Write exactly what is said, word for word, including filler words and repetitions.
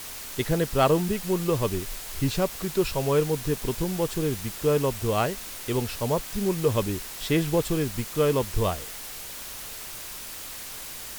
এখানে প্রারম্ভিক মূল্য হবে হিসাবকৃত সময়ের মধ্যে প্রথম বছরের বিক্রয়লব্ধ আয় এবং সমাপ্তি মূল্য হবে শেষ বছরের বিক্রয়লব্ধ আয়।